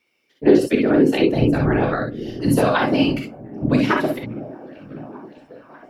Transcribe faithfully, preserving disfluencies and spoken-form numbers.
to just be doing the same things over and over. And so I think we have to figure